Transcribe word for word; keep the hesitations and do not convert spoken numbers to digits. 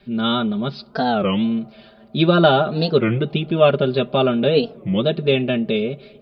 నా నమస్కారం. ఇవాళ మీకు రెండు తీపి వార్తలు చెప్పాలండి. మొదటిది ఏంటంటే